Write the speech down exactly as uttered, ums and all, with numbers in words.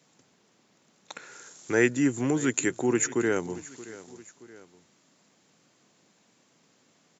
найди в музыке курочку рябу